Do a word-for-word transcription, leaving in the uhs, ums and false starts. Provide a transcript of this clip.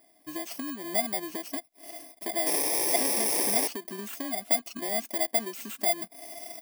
de normalisation, elle se connaît le plus à fait de ce qu'on appelle le système.